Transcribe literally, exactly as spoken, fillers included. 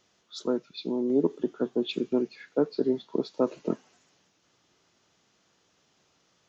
Посылает всему миру прекращение очередной ратификации Римского статута.